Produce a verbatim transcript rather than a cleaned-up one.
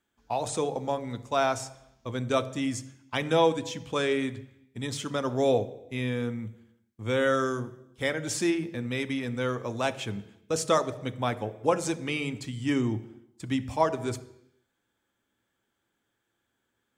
Also among the class of inductees, I know that you played an instrumental role in their candidacy and maybe in their election. Let's start with McMichael. What does it mean to you to be part of this